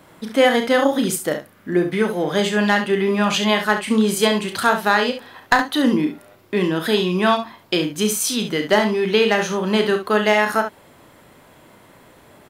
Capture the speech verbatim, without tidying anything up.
Militaires et terroristes, le bureau régional de l'Union générale tunisienne du travail a tenu une réunion et décide d'annuler la journée de colère